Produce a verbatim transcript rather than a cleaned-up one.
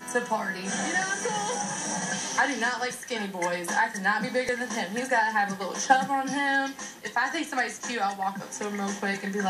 to party. You know what's cool? I do not like skinny boys. I cannot be bigger than him. He's got to have a little chub on him. If I think somebody's cute, I'll walk up to him real quick and be like,